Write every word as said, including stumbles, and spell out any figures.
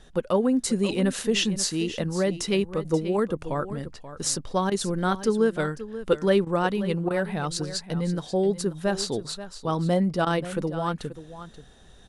But owing to the inefficiency and red tape of the War Department, the supplies were not delivered, but lay rotting in warehouses and in the holds of vessels, while men died for the want of them.